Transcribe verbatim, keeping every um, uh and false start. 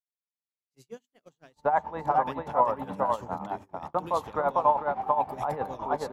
Exactly how to recharge. Some folks grab it all, grab it all. I hit, I hit